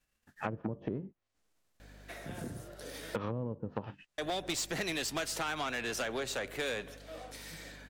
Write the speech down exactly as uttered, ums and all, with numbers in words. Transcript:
عارف ماتش ايه؟ غلط يا صاحبي. I won't be spending as much time on it as I wish I could.